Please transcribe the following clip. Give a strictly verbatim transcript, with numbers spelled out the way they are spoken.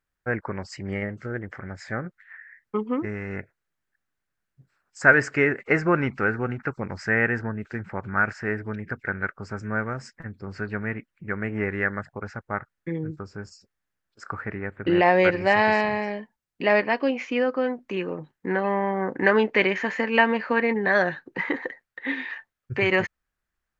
del conocimiento, de la información. Ujú. Eh, Sabes que es bonito, es bonito conocer, es bonito informarse, es bonito aprender cosas nuevas, entonces yo me, yo me guiaría más por esa parte, Mm. entonces escogería tener La varias oficinas. verdad, la verdad coincido contigo. No, no me interesa ser la mejor en nada, pero